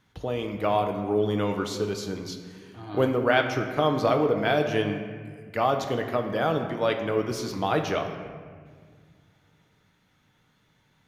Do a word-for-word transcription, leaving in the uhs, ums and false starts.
playing God and ruling over citizens. Uh-huh. When the rapture comes, I would imagine God's going to come down and be like, no, this is my job.